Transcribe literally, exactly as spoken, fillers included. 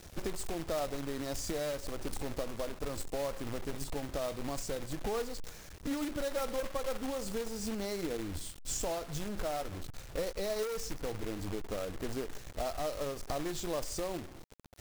vai ter descontado ainda I N S S, vai ter descontado o Vale Transporte, vai ter descontado uma série de coisas, e o empregador paga duas vezes e meia isso, só de encargos. É, é esse que é o grande detalhe. Quer dizer, a, a, a legislação